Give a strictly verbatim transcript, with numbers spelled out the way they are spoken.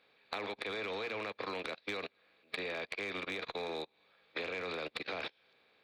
algo que ver o era una prolongación de aquel viejo guerrero del Antifaz.